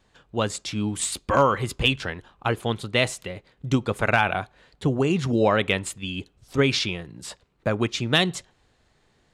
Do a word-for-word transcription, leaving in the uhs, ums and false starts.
was to spur his patron, Alfonso d'Este, Duke of Ferrara, to wage war against the Thracians, by which he meant